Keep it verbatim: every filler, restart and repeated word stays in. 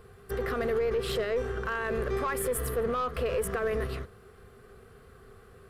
It's becoming a real issue. Um, the prices for the market is going